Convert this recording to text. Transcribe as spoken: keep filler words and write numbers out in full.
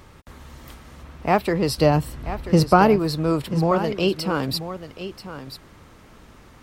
After his death, After his, his body death, was moved more than eight times. More than eight times.